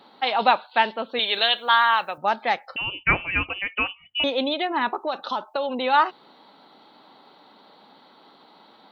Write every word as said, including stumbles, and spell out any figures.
ใช่ เอาแบบแฟนตาซีเลิศล่า แบบว่า drag มีไอ้นี่ด้วยไหม ประกวดคอสตูมดีเปล่า?